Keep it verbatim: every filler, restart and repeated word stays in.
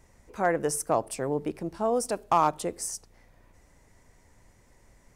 Part of the sculpture will be composed of objects